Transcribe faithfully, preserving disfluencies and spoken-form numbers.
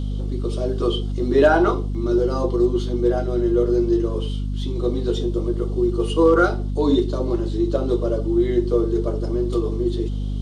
Los picos altos en verano, Maldonado produce en verano en el orden de los cinco mil doscientos metros cúbicos hora. Hoy estamos necesitando para cubrir todo el departamento dos mil seiscientos.